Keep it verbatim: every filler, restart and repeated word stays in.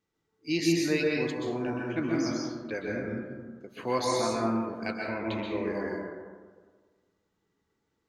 Eastlake was born in Plymouth, Devon, the fourth son of an Admiralty lawyer.